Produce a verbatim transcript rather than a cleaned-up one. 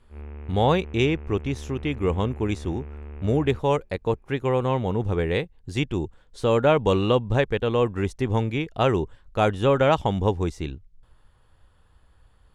মই এই প্ৰতিশ্ৰুতি গ্ৰহণ কৰিছো মোৰ দেশৰ একত্ৰীকৰণৰ মনোভাৱেৰে, যিটো চৰ্দাৰ বল্লভভাই পেটেলৰ দৃষ্টিভংগী আৰু কাৰ্য্যৰ দ্বাৰা সম্ভৱ হৈছিল।